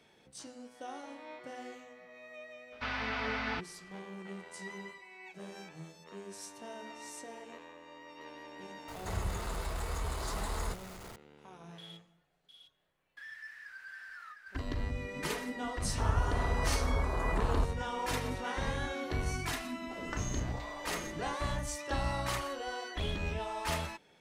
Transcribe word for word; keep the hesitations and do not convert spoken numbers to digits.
to the bay. It's more to do than it is to say. In all shallow high. With no time, with no plans. Let's dollar in your